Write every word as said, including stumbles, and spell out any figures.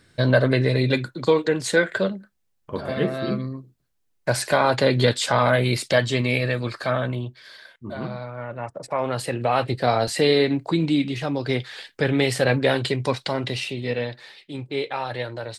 e andare a vedere il Golden Circle, Ok, sì. ehm, cascate, ghiacciai, spiagge nere, vulcani, eh, Mhm. la fauna selvatica. Se- quindi diciamo che per me sarebbe anche importante scegliere in che area andare a